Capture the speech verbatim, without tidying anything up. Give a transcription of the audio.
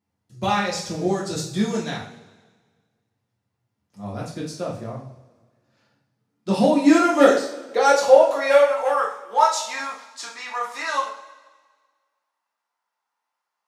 bias towards us doing that. Oh, that's good stuff, y'all. The whole universe, God's whole created order, wants you to be revealed